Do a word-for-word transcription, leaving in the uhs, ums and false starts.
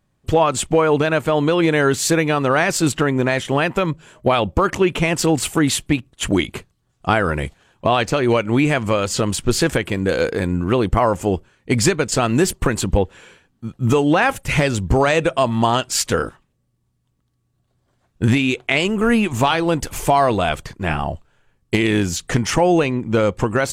Applaud spoiled N F L millionaires sitting on their asses during the national anthem, while Berkeley cancels Free Speech Week. Irony. Well, I tell you what, we have uh, some specific and, uh, and really powerful exhibits on this principle. The left has bred a monster. The angry, violent far left now is controlling the progressive